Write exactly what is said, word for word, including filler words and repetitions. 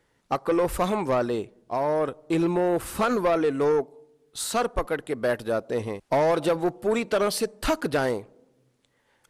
अक्ल फ़हम वाले और इल्मो फ़न वाले लोग सर पकड़ के बैठ जाते हैं, और जब वो पूरी तरह से थक जाएं